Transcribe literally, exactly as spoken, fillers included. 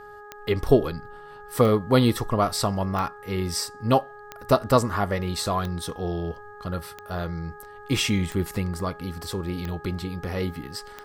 important for when you're talking about someone that is not that doesn't have any signs or kind of um, issues with things like either disordered eating or binge eating behaviours.